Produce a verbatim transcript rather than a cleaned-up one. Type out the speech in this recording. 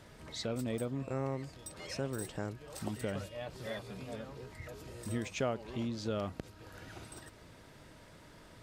Seven, eight of them? Um, seven or ten. Okay. Here's Chuck. He's uh,